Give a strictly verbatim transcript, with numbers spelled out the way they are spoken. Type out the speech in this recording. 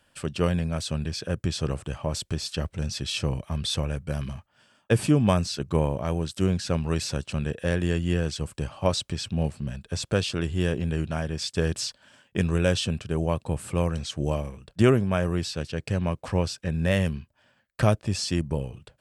for joining us on this episode of the Hospice Chaplaincy Show. I'm Sole Bema. A few months ago, I was doing some research on the earlier years of the hospice movement, especially here in the United States, in relation to the work of Florence Wald. During my research, I came across a name, Kathy Siebold.